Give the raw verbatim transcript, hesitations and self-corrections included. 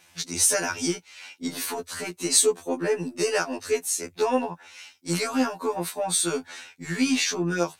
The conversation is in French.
des salariés, il faut traiter ce problème dès la rentrée de septembre. Il y aurait encore en France huit chômeurs